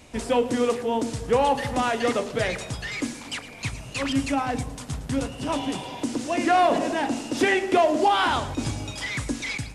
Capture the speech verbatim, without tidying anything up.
You're so beautiful. You're all fly. You're the best. Oh, you guys, you're the toughest. Wait, yo, Jingo Wild.